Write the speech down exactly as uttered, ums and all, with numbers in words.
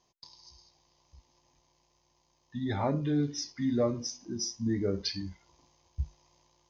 Die Handelsbilanz ist negativ.